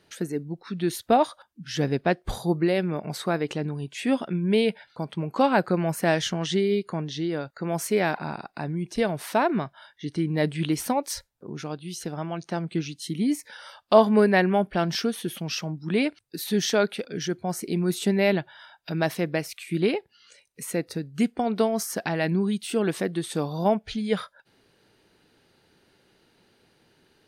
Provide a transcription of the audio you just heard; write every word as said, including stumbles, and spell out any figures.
Je faisais beaucoup de sport, j'avais pas de problème en soi avec la nourriture, mais quand mon corps a commencé à changer, quand j'ai euh, commencé à, à, à muter en femme, j'étais une adolescente, aujourd'hui c'est vraiment le terme que j'utilise, hormonalement plein de choses se sont chamboulées, ce choc, je pense, émotionnel euh, m'a fait basculer, cette dépendance à la nourriture, le fait de se remplir